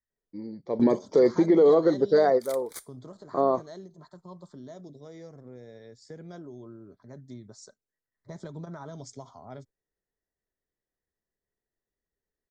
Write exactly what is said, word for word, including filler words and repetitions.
مم، طب ما كنت ت- تيجي حد كان للراجل قال لي بتاعي ده و... كنت رحت لحد كان اه. قال لي انت محتاج تنظف اللاب وتغير آه، السيرمال والحاجات دي، بس خايف لو جم بيعمل عليها مصلحه، عارف.